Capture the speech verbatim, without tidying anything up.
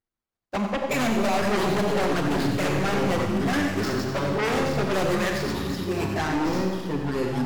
Tampoc tenen clar que les formes externes de vida es proponen sobre diverses possibilitats.